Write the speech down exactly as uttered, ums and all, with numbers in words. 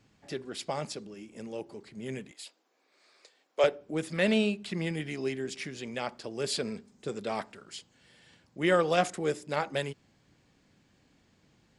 acted responsibly in local communities. But with many community leaders choosing not to listen to the doctors, we are left with not many